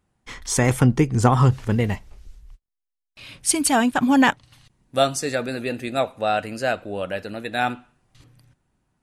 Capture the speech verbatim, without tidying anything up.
sẽ phân tích rõ hơn vấn đề này. Xin chào anh Phạm Huân ạ. Vâng, xin chào biên tập viên Thúy Ngọc và thính giả của Đài Tiếng nói Việt Nam.